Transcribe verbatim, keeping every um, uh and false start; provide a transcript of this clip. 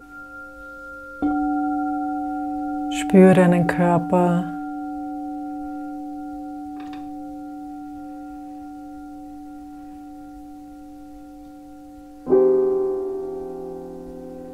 Spür deinen Körper.